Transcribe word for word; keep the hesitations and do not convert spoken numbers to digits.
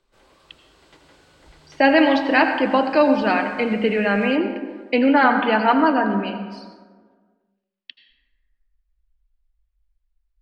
S'ha demostrat que pot causar el deteriorament en una àmplia gamma d'aliments.